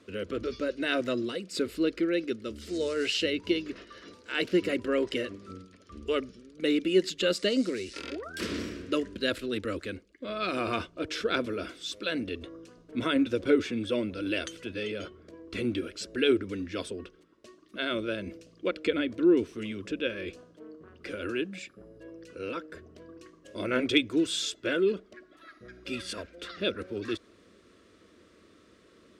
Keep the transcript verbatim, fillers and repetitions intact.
But, but, but now the lights are flickering and the floor is shaking. I think I broke it. Or maybe it's just angry. Nope, definitely broken. Ah, a traveler. Splendid. Mind the potions on the left. They uh, tend to explode when jostled. Now then, what can I brew for you today? Courage? Luck? An anti-goose spell? Geese are terrible this